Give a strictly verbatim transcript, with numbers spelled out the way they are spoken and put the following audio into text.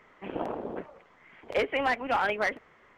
It seemed like we the only person